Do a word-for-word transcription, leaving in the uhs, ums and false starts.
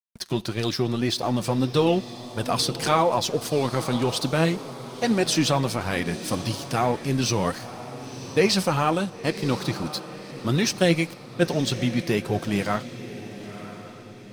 Met cultureel journalist Anne van der Doel, met Astrid Kraal als opvolger van Jos de Bij en met Suzanne Verheijden van Digitaal in de Zorg. Deze verhalen heb je nog te goed. Maar nu spreek ik met onze bibliotheekhoogleraar